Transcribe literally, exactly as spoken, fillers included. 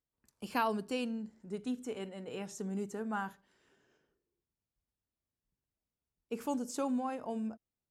ik ga al meteen de diepte in in de eerste minuten. Maar ik vond het zo mooi om